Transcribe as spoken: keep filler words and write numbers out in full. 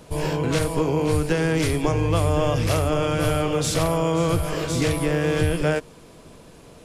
لبودیم الله مسال یه